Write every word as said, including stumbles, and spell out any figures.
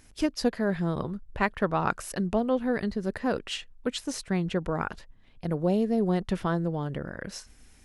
Kit took her home, packed her box, and bundled her into the coach, which the stranger brought, and away they went to find the wanderers.